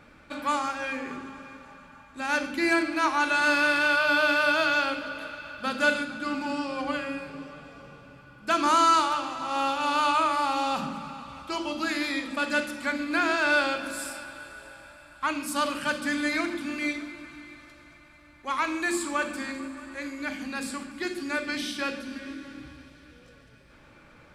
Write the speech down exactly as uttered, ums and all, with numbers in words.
لأبكين عليك بدل الدموع دماه تقضي فدتك النفس عن صرخة اليتم وعن نسوة إن احنا سكتنا بالشتم.